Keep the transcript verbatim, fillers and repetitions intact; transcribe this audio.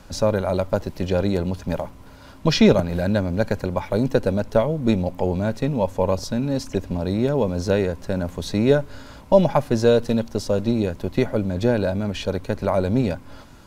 مسار العلاقات التجارية المثمرة، مشيرا إلى أن مملكة البحرين تتمتع بمقومات وفرص استثمارية ومزايا تنافسية ومحفزات اقتصادية تتيح المجال أمام الشركات العالمية